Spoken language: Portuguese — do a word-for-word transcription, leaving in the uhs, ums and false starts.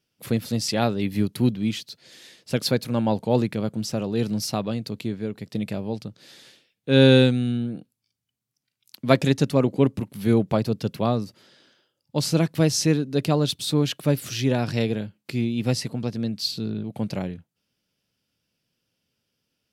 que foi influenciada e viu tudo isto, será que se vai tornar uma alcoólica, vai começar a ler, não se sabe bem, estou aqui a ver o que é que tem aqui à volta. Um, vai querer tatuar o corpo porque vê o pai todo tatuado? Ou será que vai ser daquelas pessoas que vai fugir à regra que, e vai ser completamente uh, o contrário?